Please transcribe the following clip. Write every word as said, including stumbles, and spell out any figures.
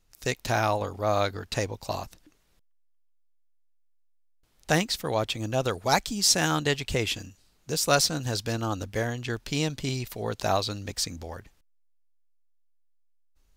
thick towel or rug or tablecloth. Thanks for watching another Wacky Sound Education. This lesson has been on the Behringer P M P four thousand mixing board.